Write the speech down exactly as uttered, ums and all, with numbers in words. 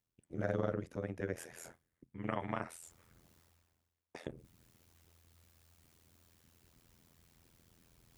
La debo haber visto veinte veces. No, más.